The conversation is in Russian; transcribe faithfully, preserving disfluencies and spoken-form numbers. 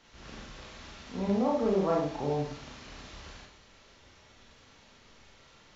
немного иванько.